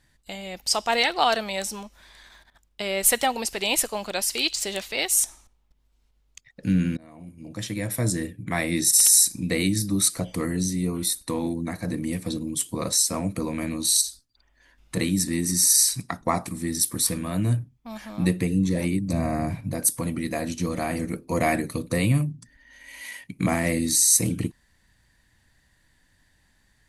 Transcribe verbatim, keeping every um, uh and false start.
É, só parei agora mesmo. É, você tem alguma experiência com CrossFit? Você já fez? Não, nunca cheguei a fazer, mas desde os quatorze eu estou na academia fazendo musculação, pelo menos três vezes a quatro vezes por semana. Uhum. Depende aí da, da disponibilidade de horário, horário que eu tenho, mas sempre